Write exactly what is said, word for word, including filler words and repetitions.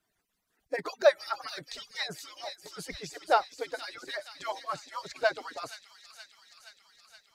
今回は近年数を分析してみたといった内容で情報発信をしていきたいと思います。